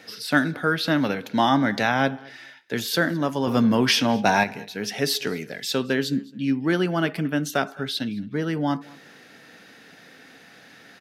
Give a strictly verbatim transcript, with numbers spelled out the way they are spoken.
a certain person, whether it's mom or dad, there's a certain level of emotional baggage. There's history there. So there's, you really want to convince that person. You really want